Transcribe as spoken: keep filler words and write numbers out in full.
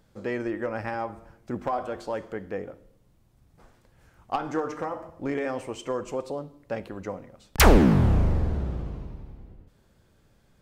data that you're going to have through projects like big data. I'm George Crump, lead analyst with Storage Switzerland. Thank you for joining us.